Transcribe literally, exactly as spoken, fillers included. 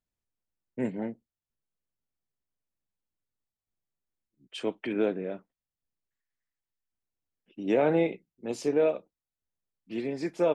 Hı hı. Çok güzel ya. Yani mesela birinci